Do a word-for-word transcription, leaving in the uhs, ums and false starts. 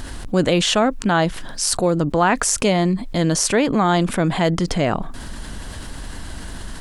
With a sharp knife, score the black skin in a straight line from head to tail.